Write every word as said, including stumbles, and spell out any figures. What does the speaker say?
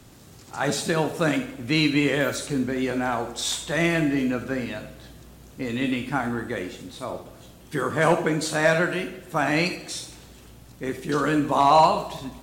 I still think V B S can be an outstanding event in any congregation. So if you're helping Saturday, thanks. If you're involved,